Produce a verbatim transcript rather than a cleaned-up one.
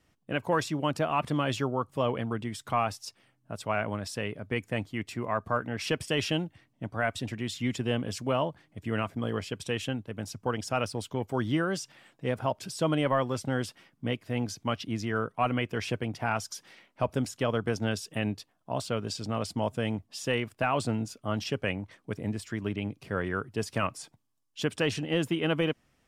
And of course, you want to optimize your workflow and reduce costs. That's why I want to say a big thank you to our partner, ShipStation, and perhaps introduce you to them as well. If you are not familiar with ShipStation, they've been supporting Side Hustle School for years. They have helped so many of our listeners make things much easier, automate their shipping tasks, help them scale their business, and also, this is not a small thing, save thousands on shipping with industry-leading carrier discounts. ShipStation is the innovative